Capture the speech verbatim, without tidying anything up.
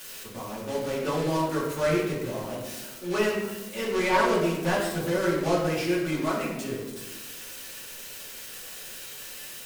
the Bible. They no longer pray to God, when in reality that's the very one they should be running to.